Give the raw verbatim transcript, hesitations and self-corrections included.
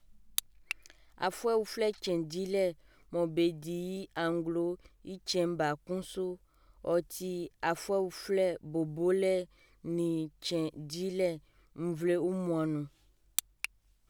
Afuɛ-uflɛcɛndi mɔbɛdi anglo icɛnbakунso ɔti afuɛ-uflɛbobolɛ ni cɛndi ŋvlɛ umuanu.